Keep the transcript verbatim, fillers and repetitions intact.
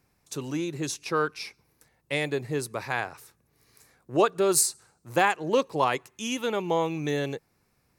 to lead his church and in his behalf. What does that look like even among men